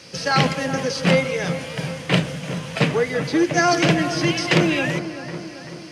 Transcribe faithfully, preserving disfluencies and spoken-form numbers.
South end of the stadium, where your two thousand sixteen